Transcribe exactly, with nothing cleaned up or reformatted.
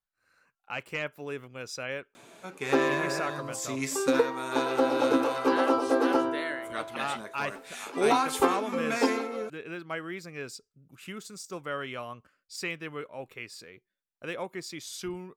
I can't believe I'm going to say it. Okay. Sacramento. C seven. That's, that's daring. Forgot to mention uh, that card. I, I, Watch the problem is, th- my reasoning is Houston's still very young. Same thing with O K C. I think O K C soon